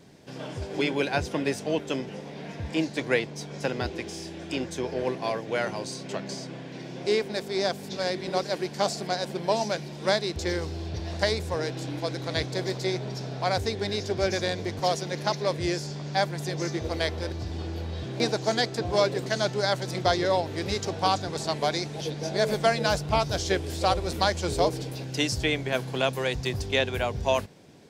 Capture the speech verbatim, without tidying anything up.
We will, as from this autumn, integrate telematics into all our warehouse trucks. Even if we have maybe not every customer at the moment ready to pay for it, for the connectivity, but I think we need to build it in, because in a couple of years everything will be connected. In the connected world, you cannot do everything by your own. You need to partner with somebody. We have a very nice partnership started with Microsoft. T-Stream, we have collaborated together with our partners